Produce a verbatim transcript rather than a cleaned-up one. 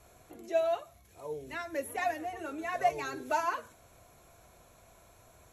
Jo. Oh. Now me say me no me abe yan ba.